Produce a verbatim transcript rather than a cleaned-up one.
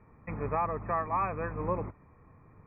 With AutoChart Live, there's a little